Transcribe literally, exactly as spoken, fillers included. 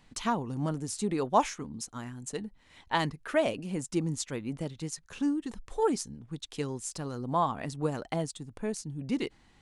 towel in one of the studio washrooms," I answered, "and Craig has demonstrated that it is a clue to the poison which killed Stella Lamar as well as to the person who did it."